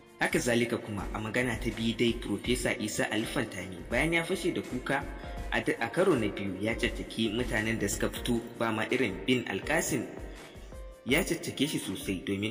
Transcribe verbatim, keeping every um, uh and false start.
Haka zalika kuma a magana ta biyu dai Professor Isa Ali Fantami bayan ya fashe da kuka a karo na biyu ya caccake mutanen da suka fito ba ma irin bin Alkasim ya caccake shi sosai domin